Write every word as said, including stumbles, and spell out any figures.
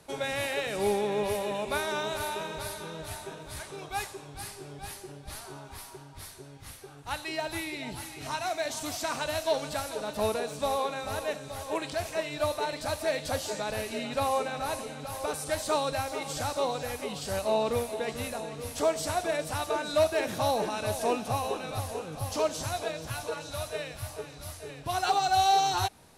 علی علی حرمش تو شهر قم جنت و رضوان منه، اون که خیر و برکت کشور ایران من، بس که شادم این شبا نمیشه آروم بگیرم، چون شب تولد خواهر سلطان من، چون شب تولد بالا بالا